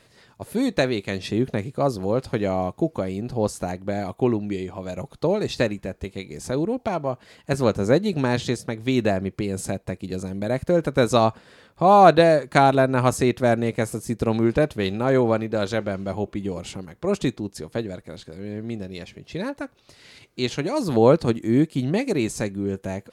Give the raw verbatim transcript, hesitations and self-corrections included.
A fő tevékenységük nekik az volt, hogy a kokaint hozták be a kolumbiai haveroktól, és terítették egész Európába. Ez volt az egyik, másrészt meg védelmi pénzt szedtek így az emberektől. Tehát ez a, ha de kár lenne, ha szétvernék ezt a citromültetvényt, na jó, van ide a zsebembe, hopi gyorsan, meg prostitúció, fegyverkereskedelem, minden ilyesmit csináltak. És hogy az volt, hogy ők így megrészegültek